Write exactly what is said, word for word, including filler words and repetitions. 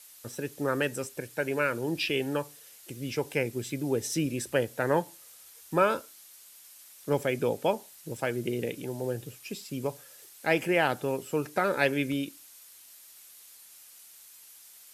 una, stretta, una mezza stretta di mano, un cenno che ti dice ok, questi due si rispettano, ma lo fai dopo, lo fai vedere in un momento successivo. Hai creato soltanto, avevi